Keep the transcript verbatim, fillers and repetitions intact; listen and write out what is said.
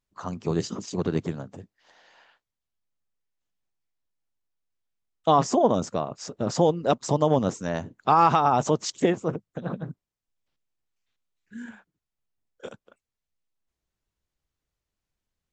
環境で仕事できるなんて。あ、そうなんですか。そ、そん、やっぱそんなもんなんですね。ああ、そっち系、それ。